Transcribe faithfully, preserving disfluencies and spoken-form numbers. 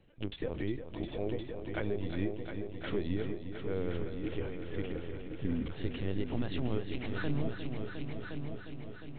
d'observer, comprendre, analyser, choisir, euh, éclairer. C'est qu'il y a des formations euh, extrêmement, extrêmement, extrêmement, extrêmement, extrêmement